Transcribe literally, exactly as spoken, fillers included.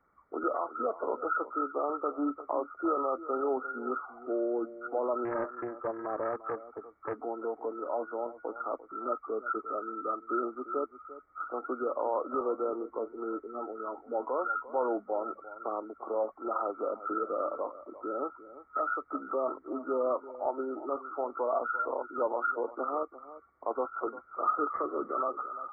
hogy a fiatalok esetében pedig az kiemelten jó hír, hogy valamilyen szinten már elkezdtek gondolkodni azon, hogy hát megköltsük el minden pénzüket. Tehát ugye a jövedelmük az még nem olyan magas, valóban számukra nehezebb félre rakni pénzt. Esetükben ugye, ami megfontolásra javasolt lehet, az az, hogy felhőződjenek